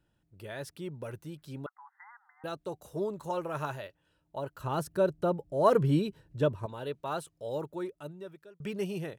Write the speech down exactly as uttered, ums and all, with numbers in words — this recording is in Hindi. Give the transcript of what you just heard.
गैस की बढ़ती कीमतों से मेरा तो खून खौल रहा है और खासकर तब और भी जब हमारे पास और कोई अन्य विकल्प भी नहीं है।